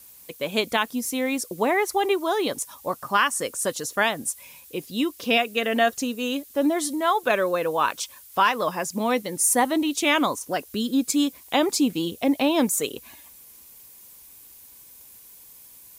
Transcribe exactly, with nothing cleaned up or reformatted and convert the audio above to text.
like the hit docuseries Where is Wendy Williams? Or classics such as Friends. If you can't get enough T V, then there's no better way to watch. Philo has more than seventy channels like B E T, M T V, and A M C.